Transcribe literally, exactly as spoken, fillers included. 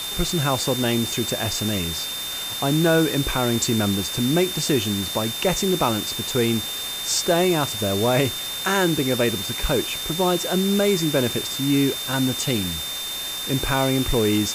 putting household names through to S M Es. I know empowering team members to make decisions by getting the balance between staying out of their way and being available to coach provides amazing benefits to you and the team. Empowering employees